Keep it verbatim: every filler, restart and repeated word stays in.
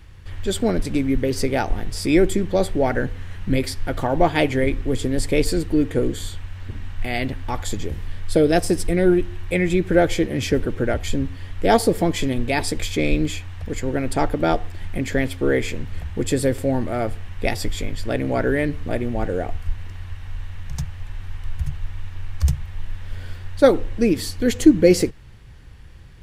Just wanted to give you a basic outline. C O two plus water makes a carbohydrate, which in this case is glucose, and oxygen. So that's its ener energy production and sugar production. They also function in gas exchange, which we're going to talk about, and transpiration, which is a form of gas exchange, letting water in, letting water out. So leaves, there's two basic